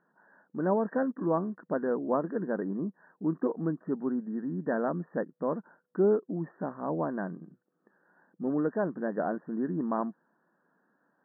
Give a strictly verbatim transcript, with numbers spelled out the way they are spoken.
menawarkan peluang kepada warga negara ini untuk menceburi diri dalam sektor keusahawanan. Memulakan perniagaan sendiri mampu